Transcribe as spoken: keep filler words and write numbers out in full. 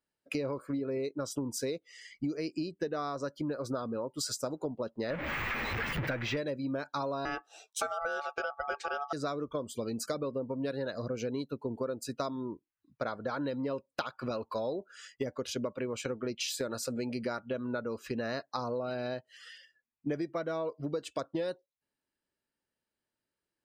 k jeho chvíli na slunci. U A E teda zatím neoznámilo tu sestavu kompletně, takže nevíme, ale co víme, že teda je závod kolem Slovinska, byl ten poměrně neohrožený, tu konkurenci tam pravda neměl tak velkou, jako třeba Primož Roglič s Jonasem Vingegaardem na Dauphiné, ale nevypadal vůbec špatně.